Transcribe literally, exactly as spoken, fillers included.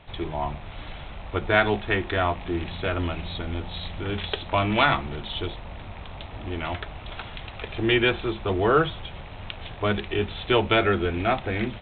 too long. But that'll take out the sediments, and it's it's spun wound. It's just, you know, to me this is the worst, but it's still better than nothing.